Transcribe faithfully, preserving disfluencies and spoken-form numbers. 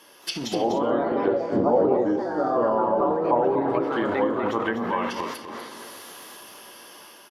Bauwerke des Gebäudes Paul stehen heute unter Denkmalschutz.